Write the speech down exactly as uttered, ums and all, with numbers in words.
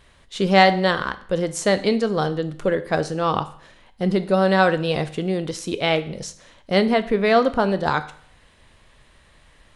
She had not, but had sent into London to put her cousin off, and had gone out in the afternoon to see Agnes, and had prevailed upon the doctor